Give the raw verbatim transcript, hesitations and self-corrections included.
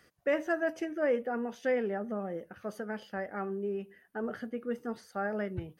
Beth oeddet ti'n ddweud am Awstralia ddoe, achos efallai awn ni am ychydig wythnosau eleni?